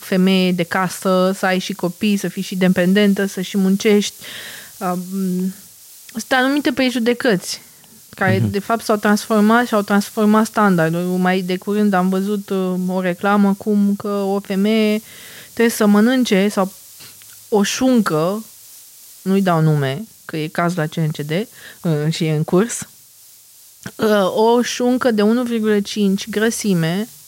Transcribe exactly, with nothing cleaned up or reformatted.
femeie de casă, să ai și copii, să fii și dependentă, să și muncești. Sunt anumite prejudecăți care uh-huh. de fapt s-au transformat și au transformat standardul. Mai de curând am văzut o reclamă cum că o femeie trebuie să mănânce sau o șuncă, nu-i dau nume, că e caz la C N C D și e în curs, o șuncă de unu virgulă cinci grăsime